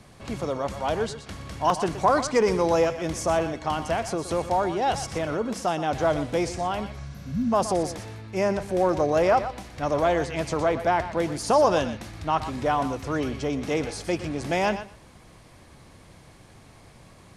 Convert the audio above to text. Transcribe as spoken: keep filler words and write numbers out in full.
For the Rough Riders. Austin Parks getting the layup inside in the contact. So, so far, yes. Tanner Rubenstein now driving baseline. Muscles in for the layup. Now the Riders answer right back. Braden Sullivan knocking down the three. Jaden Davis faking his man.